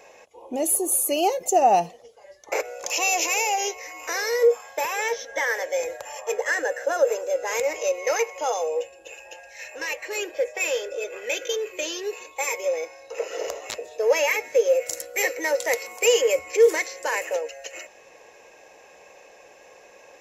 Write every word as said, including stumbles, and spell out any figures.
Missus Santa. Hey, hey, I'm Bash Donovan, and I'm a clothing designer in North Pole. My claim to fame is making things fabulous. The way I see it, there's no such thing as too much sparkle.